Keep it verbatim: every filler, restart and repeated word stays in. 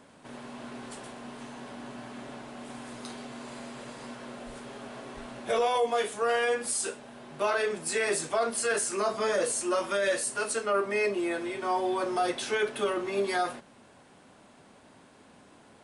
Hello my friends, Barim здесь, Vance Slave, Slave, that's in Armenian, you know, on my trip to Armenia